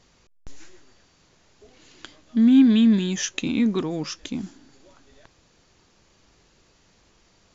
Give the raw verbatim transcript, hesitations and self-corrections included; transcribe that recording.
мимимишки игрушки